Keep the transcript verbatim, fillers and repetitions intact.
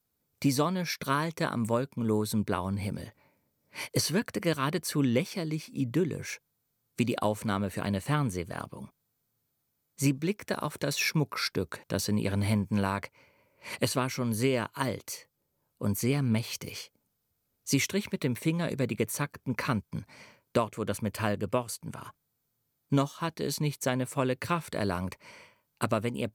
Die Sonne strahlte am wolkenlosen blauen Himmel. Es wirkte geradezu lächerlich idyllisch, wie die Aufnahme für eine Fernsehwerbung. Sie blickte auf das Schmuckstück, das in ihren Händen lag. Es war schon sehr alt und sehr mächtig. Sie strich mit dem Finger über die gezackten Kanten, dort wo das Metall geborsten war. Noch hatte es nicht seine volle Kraft erlangt, aber wenn ihr